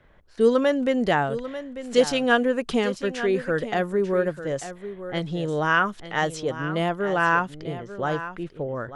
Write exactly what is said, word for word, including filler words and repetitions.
Suleiman bin Daud, sitting under the camphor tree, heard every word of this, and he laughed as he had never laughed in his life before.